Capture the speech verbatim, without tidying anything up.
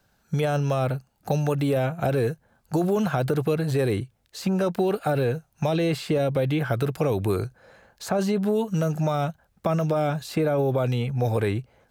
Myanmar, Cambodia आरो गुबुन हादोरफोर जेरै सिंगापुर आरो मालयेशिया बायदि हादोरफोरावबो साजिबू नोंगमा पनबा चीराओबानी महरै